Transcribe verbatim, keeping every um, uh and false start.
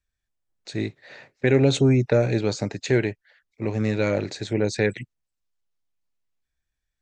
Sí, pero la subida es bastante chévere. Por lo general se suele hacer,